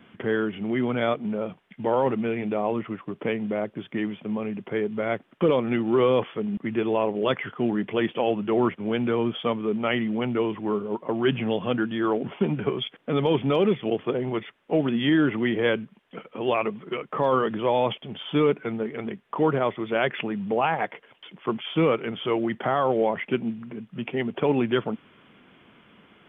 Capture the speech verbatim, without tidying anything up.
repairs, and we went out and uh, borrowed a million dollars, which we're paying back. This gave us the money to pay it back. Put on a new roof, and we did a lot of electrical, replaced all the doors and windows. Some of the ninety windows were original hundred-year-old windows. And the most noticeable thing was over the years we had a lot of uh, car exhaust and soot, and the, and the courthouse was actually black from soot, and so we power washed it, and it became a totally different